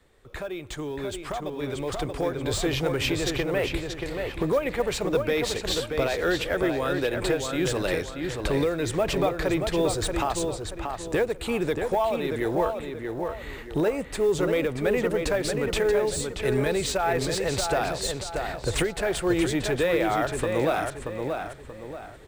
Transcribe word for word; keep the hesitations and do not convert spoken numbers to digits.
A cutting tool is probably the most important decision a machinist can make. We're going to cover some of the basics, but I urge everyone that intends to use a lathe to learn as much about cutting tools as possible. They're the key to the quality of your work. Lathe tools are made of many different types of materials in many sizes and styles. The three types we're using today are, from the left,